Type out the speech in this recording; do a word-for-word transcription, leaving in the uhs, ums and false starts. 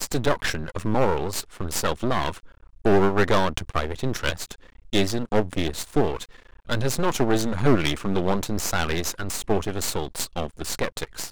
deduction of morals from self-love or a regard to private interest is an obvious thought, and has not arisen wholly from the wanton sallies and sportive assaults of the sceptics.